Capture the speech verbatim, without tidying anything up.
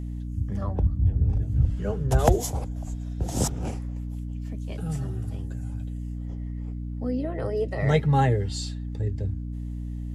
No. You really don't know. You don't know? Forget oh, something. God. Well, you don't know either. Mike Myers played the